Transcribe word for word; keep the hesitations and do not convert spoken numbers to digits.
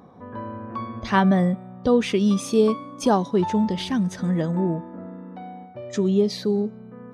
他们都是一些教会中的上层人物。主耶稣